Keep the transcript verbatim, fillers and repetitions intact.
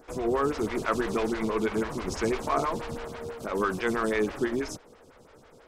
floors of every building loaded into the save file that were generated previously.